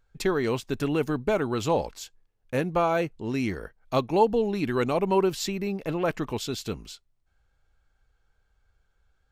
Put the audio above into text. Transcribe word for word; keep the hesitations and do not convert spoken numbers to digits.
materials that deliver better results, and by Lear, a global leader in automotive seating and electrical systems.